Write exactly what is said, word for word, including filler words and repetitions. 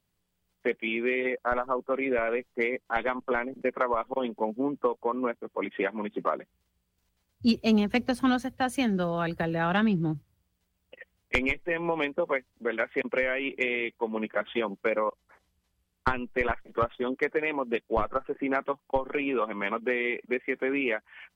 se pide a las autoridades que hagan planes de trabajo en conjunto con nuestros policías municipales. ¿Y en efecto eso no se está haciendo, alcalde, ahora mismo? En este momento, pues, ¿verdad? Siempre hay eh, comunicación, pero ante la situación que tenemos de cuatro asesinatos corridos en menos de, de siete días,